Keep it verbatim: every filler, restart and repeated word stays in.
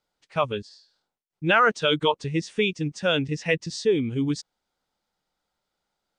covers. Naruto got to his feet and turned his head to Sume, who was